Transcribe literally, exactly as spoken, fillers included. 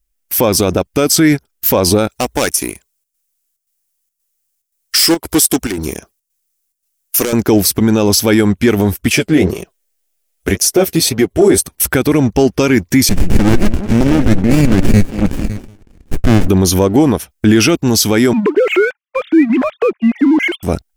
фаза адаптации, фаза апатии. Шок поступления. Франкл вспоминал о своем первом впечатлении. Представьте себе поезд, в котором полторы тысячи человек много дней на пути. В каждом из вагонов лежат на своем имущества,